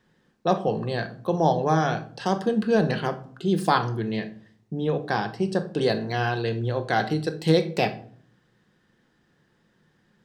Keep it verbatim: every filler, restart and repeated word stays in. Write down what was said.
แล้วผมเนี่ยก็มองว่าถ้าเพื่อนๆนะครับที่ฟังอยู่เนี่ยมีโอกาสที่จะเปลี่ยนงานเลยมีโอกาสที่จะเทคแก็ป